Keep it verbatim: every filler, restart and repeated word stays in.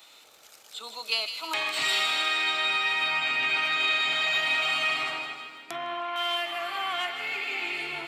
조국의 평화.